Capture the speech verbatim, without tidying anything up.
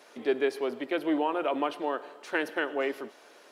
we did this was because we wanted a much more transparent way for